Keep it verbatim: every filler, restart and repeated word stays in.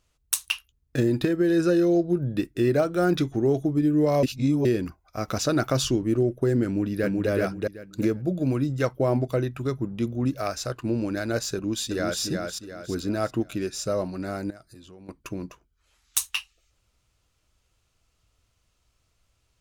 Enteebereza y'obudde eraga nti ku lwokubiri lwa wiki eno akasana kasuubirwa okwememulira ddala ng'ebbugumu lijja kwambuka lituuke ku diguli asatu mu munaana Selusiyasi we zinaatuukira essaawa munaana ez'omu ttuntu.